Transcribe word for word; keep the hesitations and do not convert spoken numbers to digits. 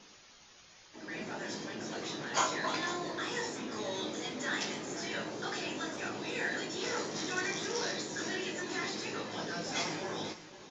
Grandfather's spring collection last year. Oh no, I have some gold and diamonds too. Okay, let's go. Where? With you, to Dorner Jewelers. I'm gonna get some cash too. Well, that's how